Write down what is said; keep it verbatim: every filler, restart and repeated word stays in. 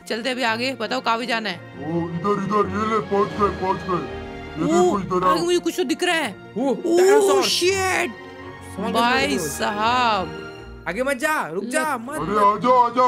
चलते अभी आगे, बताओ कहाँ भी जाना है? ओ, इधर इधर, ये ले, पहुंच गए पहुंच गए। ओ, आगे मुझे कुछ तो दिख रहा है। ओह शिट भाई साहब, आगे मत जा, रुक जा मत। अरे आजा आजा।